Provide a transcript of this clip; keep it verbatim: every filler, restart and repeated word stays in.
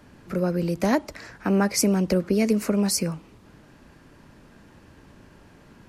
Probabilitat amb màxima entropia d'informació.